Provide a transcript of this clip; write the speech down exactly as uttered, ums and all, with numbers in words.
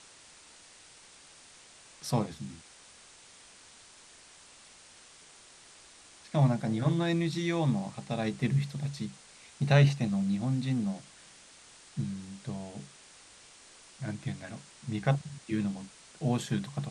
そうですね。しかもなんか日本の エヌジーオー の働いてる人たちに対しての日本人の、うーんと、なんて言うんだろう、見方っていうのも欧州とかと